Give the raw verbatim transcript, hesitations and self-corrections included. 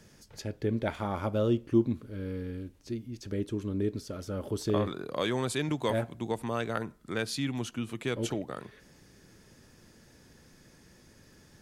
tage dem, der har, har været i klubben øh, til, tilbage i to tusind nitten, så altså José... Og, og Jonas, inden du går, ja. du går for meget i gang, lad os sige, du må skyde forkert okay. to gange.